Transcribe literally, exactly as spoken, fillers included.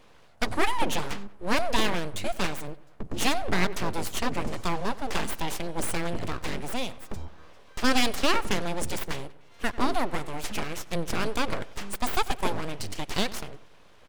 According to John, one day around two thousand, Jim Bob told his children that their local gas station was selling adult magazines. While the entire family was dismayed, her older brothers, Josh and John Duggar, specifically wanted to take action.